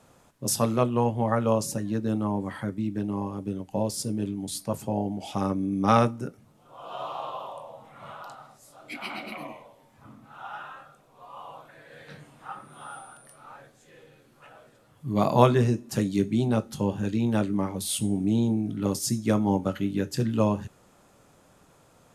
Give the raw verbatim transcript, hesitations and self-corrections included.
وصلى الله على سيدنا وحبيبنا أبي القاسم المصطفى محمد و آله الطیبین الطاهرین المعصومین لا سیما بقیة الله